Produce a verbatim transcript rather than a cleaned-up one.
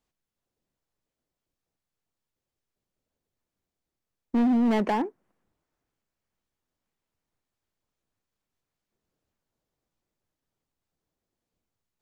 Hı hı, neden?